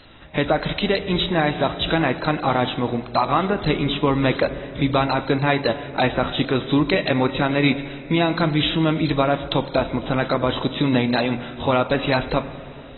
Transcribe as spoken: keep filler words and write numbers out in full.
Հետաքրքիր է ինչն է այս աղջկան այդքան առաջ մղում, տաղանդը, թե ինչ-որ մեկը, մի բան ակնհայտ է, այս աղջիկը զուրկ է էմոցիաներից, մի անգամ հիշում եմ իր վարած թոփ տասը մրցանակաբաշխությունն էի նայում, խորապես հիասթափ